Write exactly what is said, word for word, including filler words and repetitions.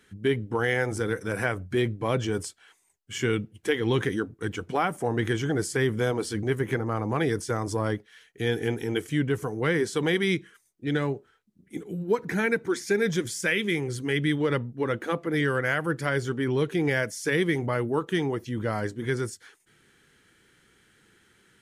big brands that are, that have big budgets should take a look at your at your platform, because you're going to save them a significant amount of money, it sounds like, in in, in a few different ways. So maybe, you know, you know, what kind of percentage of savings maybe would a would a company or an advertiser be looking at saving by working with you guys? Because it's